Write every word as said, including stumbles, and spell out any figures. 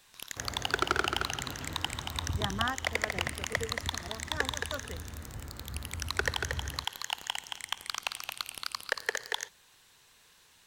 Chiamatela adesso che devi stare a casa stasera.